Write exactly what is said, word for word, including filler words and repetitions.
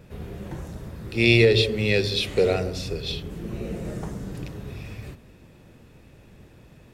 Guia as minhas esperanças.